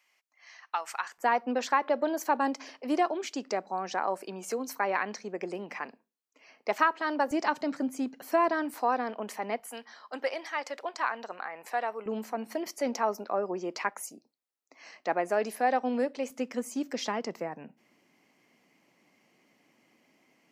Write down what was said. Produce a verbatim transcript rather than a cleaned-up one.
Auf acht Seiten beschreibt der Bundesverband, wie der Umstieg der Branche auf emissionsfreie Antriebe gelingen kann. Der Fahrplan basiert auf dem Prinzip Fördern, Fordern und Vernetzen und beinhaltet unter anderem ein Fördervolumen von fünfzehntausend Euro je Taxi. Dabei soll die Förderung möglichst degressiv gestaltet werden.